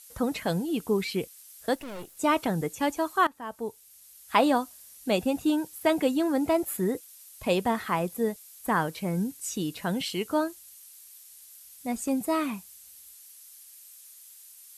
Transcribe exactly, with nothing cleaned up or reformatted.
童成语故事和给家长的悄悄话发布，还有每天听三个英文单词，陪伴孩子早晨起床时光。那现在